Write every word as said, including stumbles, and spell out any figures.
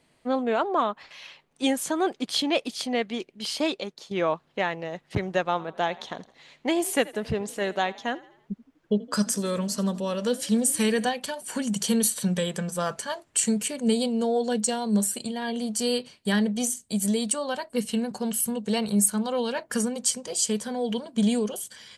Anılmıyor ama insanın içine içine bir, bir şey ekiyor yani film devam ederken. Ne hissettin film seyrederken? Çok katılıyorum sana bu arada. Filmi seyrederken full diken üstündeydim zaten. Çünkü neyin ne olacağı, nasıl ilerleyeceği, yani biz izleyici olarak ve filmin konusunu bilen insanlar olarak kızın içinde şeytan olduğunu biliyoruz.